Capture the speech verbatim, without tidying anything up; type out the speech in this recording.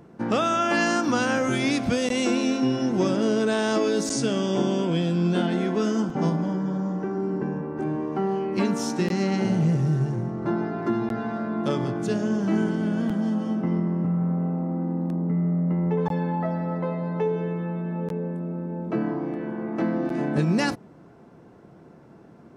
Or am I reaping what I was sowing? Now you were home instead of a dime. And now